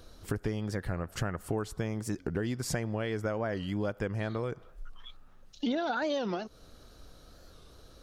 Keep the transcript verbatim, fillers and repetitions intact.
for things? They're kind of trying to force things. Are you the same way? Is that why you let them handle it? Yeah, I am. I,